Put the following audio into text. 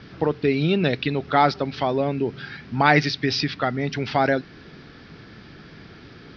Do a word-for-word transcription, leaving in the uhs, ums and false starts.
proteína, que no caso estamos falando mais especificamente um farelo